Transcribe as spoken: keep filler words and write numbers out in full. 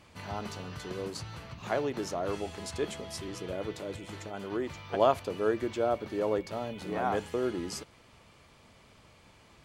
content to those highly desirable constituencies that advertisers are trying to reach. I left a very good job at the L A Times in yeah. my mid thirties.